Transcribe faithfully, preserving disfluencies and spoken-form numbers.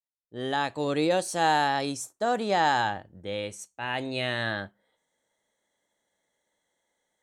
La curiosa historia de España.